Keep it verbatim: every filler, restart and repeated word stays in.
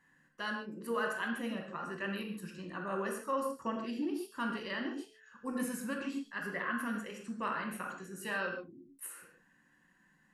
dann so als Anfänger quasi daneben zu stehen. Aber West Coast konnte ich nicht, kannte er nicht. Und es ist wirklich, also der Anfang ist echt super einfach. Das ist ja